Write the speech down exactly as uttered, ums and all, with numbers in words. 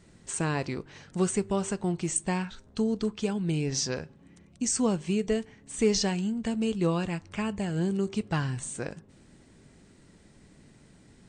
você possa conquistar tudo o que almeja e sua vida seja ainda melhor a cada ano que passa.